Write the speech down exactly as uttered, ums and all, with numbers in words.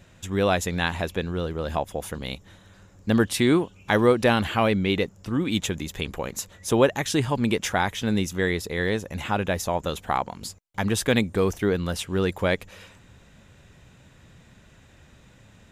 Realizing that has been really, really helpful for me. Number two, I wrote down how I made it through each of these pain points. So what actually helped me get traction in these various areas, and how did I solve those problems? I'm just going to go through and list really quick.